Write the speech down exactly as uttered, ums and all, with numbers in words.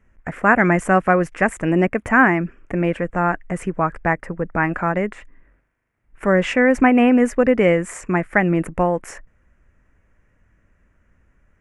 I flatter myself I was just in the nick of time, the Major thought as he walked back to Woodbine Cottage. For as sure as my name is what it is, my friend means a bolt.